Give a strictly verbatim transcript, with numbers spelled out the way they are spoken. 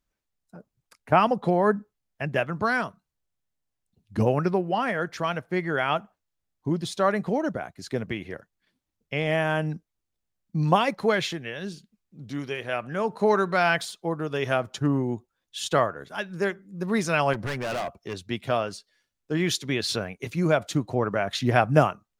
Kyle McCord and Devin Brown going to the wire trying to figure out who the starting quarterback is going to be here. And my question is, do they have no quarterbacks or do they have two starters? I, the reason I only bring that up is because there used to be a saying, if you have two quarterbacks, you have none.